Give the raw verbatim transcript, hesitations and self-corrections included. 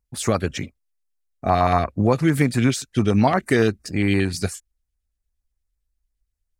strategy. Uh, what we've introduced to the market is the